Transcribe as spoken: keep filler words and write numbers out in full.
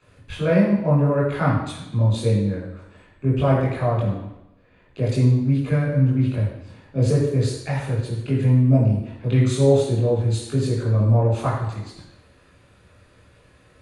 "Shame on your account, Monseigneur," replied the cardinal, getting weaker and weaker, as if this effort of giving money had exhausted all his physical and moral faculties.